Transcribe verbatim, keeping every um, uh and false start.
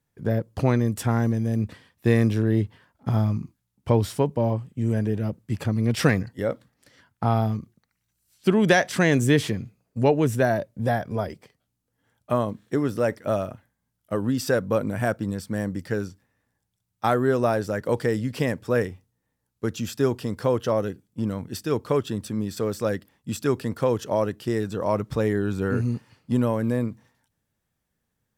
that point in time and then the injury, um, post-football, you ended up becoming a trainer. Yep. Um, through that transition, what was that that like? Um, it was like uh, a reset button of happiness, man, because I realized, like, okay, you can't play, but you still can coach all the, you know, it's still coaching to me. So it's like you still can coach all the kids or all the players or, mm-hmm. you know, and then